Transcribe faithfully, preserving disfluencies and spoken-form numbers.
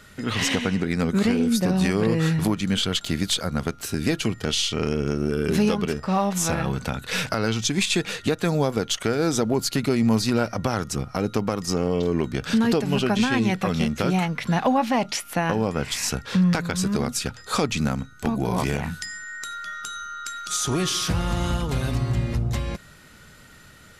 Grochowska, pani Brejnok w studiu, Włodzimierz Raszkiewicz, a nawet wieczór też e, dobry. Cały, tak. Ale rzeczywiście ja tę ławeczkę Zabłockiego i Mozilla a bardzo, ale to bardzo lubię. No, no to, to może wykonanie takie niej, tak? piękne. O ławeczce. O ławeczce. Mm-hmm. Taka sytuacja chodzi nam po, po głowie. głowie. Słyszałem